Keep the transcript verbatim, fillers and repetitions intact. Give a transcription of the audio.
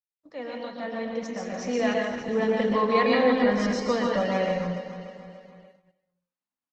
Quedó totalmente establecida durante el gobierno de Francisco de Toledo.